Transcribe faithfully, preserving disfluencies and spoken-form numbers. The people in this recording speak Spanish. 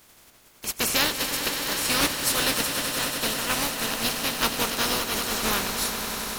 Especial expectación suele despertar el ramo que la Virgen ha portado en sus manos.